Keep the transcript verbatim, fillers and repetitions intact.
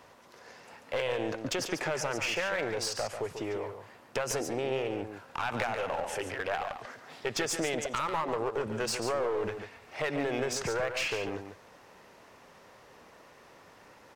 And just because I'm sharing this stuff with you doesn't mean I've got it all figured out. It just means I'm on the, this road heading in this direction,